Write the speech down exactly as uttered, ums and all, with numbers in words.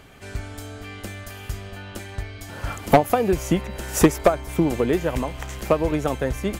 En fin de cycle, ces spats s'ouvrent légèrement, favorisant ainsi